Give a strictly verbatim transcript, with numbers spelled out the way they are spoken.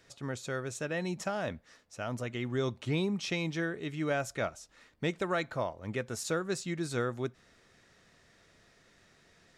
customer service at any time. Sounds like a real game changer if you ask us. Make the right call and get the service you deserve with